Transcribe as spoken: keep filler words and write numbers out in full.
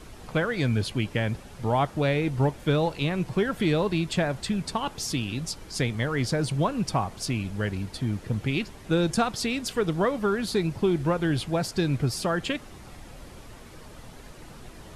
Clarion this weekend. Brockway, Brookville, and Clearfield each have two top seeds. Saint Mary's has one top seed ready to compete. The top seeds for the Rovers include brothers Weston Pisarcik,